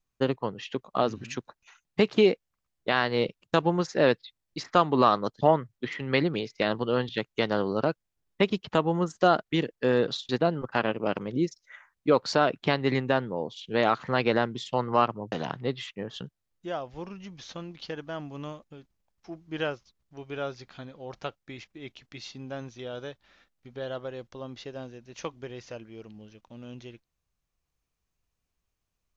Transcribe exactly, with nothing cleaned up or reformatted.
konuştuk Hı az hı. buçuk. Peki yani kitabımız evet İstanbul'u anlatır. Son düşünmeli miyiz? Yani bunu önce genel olarak. Peki kitabımızda bir e, süreden mi karar vermeliyiz? Yoksa kendiliğinden mi olsun? Veya aklına gelen bir son var mı mesela? Ne düşünüyorsun? Ya vurucu bir son, bir kere ben bunu e, bu biraz bu birazcık hani ortak bir iş, bir ekip işinden ziyade bir beraber yapılan bir şeyden ziyade çok bireysel bir yorum olacak. Onu öncelik